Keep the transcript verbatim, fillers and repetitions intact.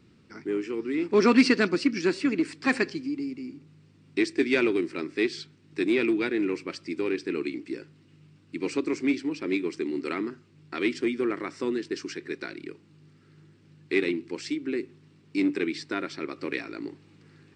Mais aujourd'hui... Aujourd'hui, c'est impossible, je vous assure, il est très fatigué. Il est, il est... Este diálogo en francés tenía lugar en los bastidores del Olimpia. Y vosotros mismos, amigos de Mundorama, habéis oído las razones de su secretario. Era imposible entrevistar a Salvatore Adamo.